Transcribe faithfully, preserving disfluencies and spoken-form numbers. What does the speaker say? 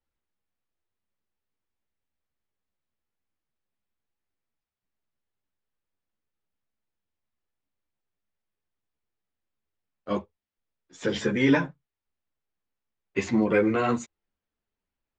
أو- سلسبيلة. اسمه رنان.